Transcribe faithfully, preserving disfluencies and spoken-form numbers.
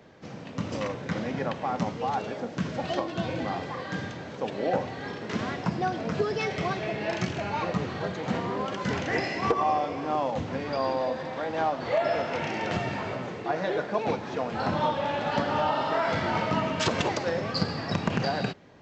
Uh, when they get on five on five, it's a, it's a tough game out there. It's a war. No, two against one. Uh, no, they uh, right now because of the. Uh, I had a couple of showing up. Right now because of the.